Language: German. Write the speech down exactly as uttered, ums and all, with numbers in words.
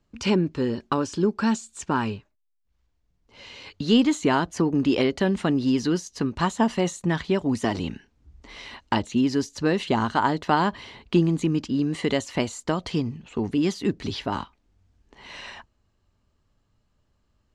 Tempel aus Lukas zwei. Jedes Jahr zogen die Eltern von Jesus zum Passafest nach Jerusalem. Als Jesus zwölf Jahre alt war, gingen sie mit ihm für das Fest dorthin, so wie es üblich war.